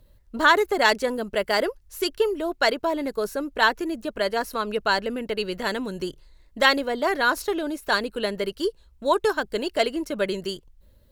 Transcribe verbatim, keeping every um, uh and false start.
భారత రాజ్యాంగం ప్రకారం, సిక్కింలో పరిపాలన కోసం ప్రాతినిధ్య ప్రజాస్వామ్య పార్లమెంటరీ విధానం ఉంది, దానివల్ల రాష్ట్రలోని స్థానీకులందరికీ ఓటు హక్కుని కలిగించబడింది.